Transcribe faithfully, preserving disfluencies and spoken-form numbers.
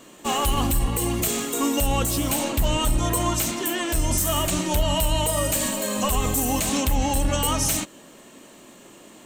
Ночью погрустился вновь, а к утру раз